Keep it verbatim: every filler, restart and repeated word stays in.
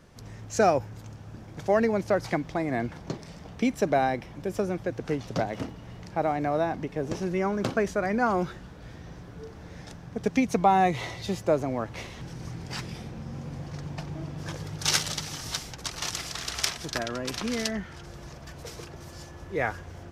So, before anyone starts complaining, pizza bag, this doesn't fit the pizza bag. How do I know that? Because this is the only place that I know that the pizza bag just doesn't work. Put that right here. Yeah,